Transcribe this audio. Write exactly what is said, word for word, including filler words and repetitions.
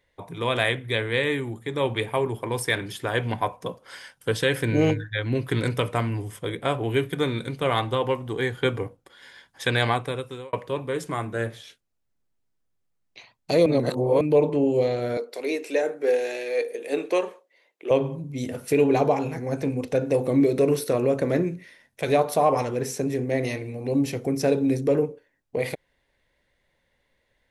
اللي هو لعيب جراي وكده وبيحاولوا خلاص، يعني مش لعيب محطة. فشايف ان امم. ممكن الانتر تعمل مفاجأة، وغير كده ان الانتر عندها برضو ايه خبرة، عشان هي معاها ثلاثة دوري ابطال، باريس ما عندهاش. ايوه، انا معاك. وكمان برضو آه، طريقه لعب آه، الانتر، اللي هو بيقفلوا بيلعبوا على الهجمات المرتده، وكمان بيقدروا يستغلوها كمان. فدي هتصعب على باريس سان جيرمان، يعني الموضوع مش هيكون سهل بالنسبه له.